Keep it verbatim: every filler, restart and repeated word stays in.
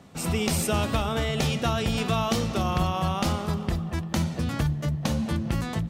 Stessa cameli taivalta